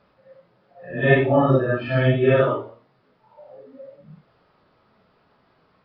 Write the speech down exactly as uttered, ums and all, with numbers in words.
and make one of them turn yellow.